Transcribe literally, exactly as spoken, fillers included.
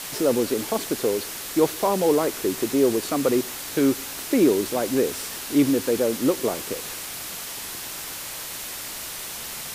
levels in hospitals, you're far more likely to deal with somebody who feels like this, even if they don't look like it.